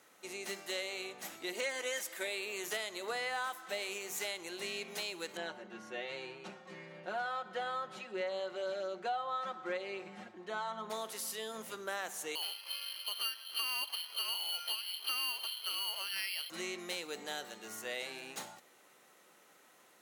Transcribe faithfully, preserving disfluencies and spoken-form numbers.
Easy today, your head is crazed and you're way off base and you leave me with nothing to say. Oh, don't you ever go on a break, darling, won't you soon for my sake? Leave me with nothing to say.